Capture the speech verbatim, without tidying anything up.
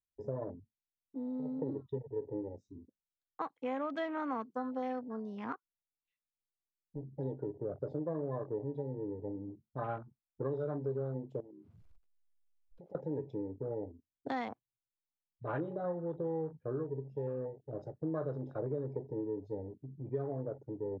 그래서 조금 음, 느낌이 그랬던 것 같습니다. 어, 예로 들면 어떤 배우분이요? 음, 아니, 그, 그 아까 송강호하고 홍정민 이런, 아, 그런 사람들은 좀 똑같은 느낌이고, 네. 많이 나오고도 별로 그렇게 아, 작품마다 좀 다르게 느꼈던 게 이제 이병헌 같은데